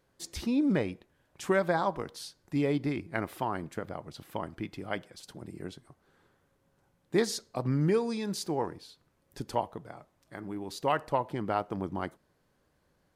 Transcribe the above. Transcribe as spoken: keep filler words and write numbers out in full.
His teammate, Trev Alberts, the A D, and a fine, Trev Alberts, a fine P T, I guess, twenty years ago. There's a million stories to talk about, and we will start talking about them with Michael.